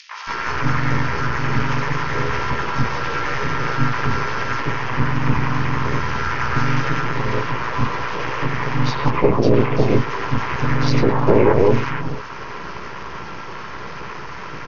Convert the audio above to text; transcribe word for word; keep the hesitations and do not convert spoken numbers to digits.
Still clear.